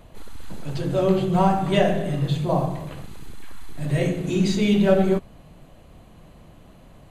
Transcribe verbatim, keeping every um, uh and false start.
But to those not yet in his flock, and E C W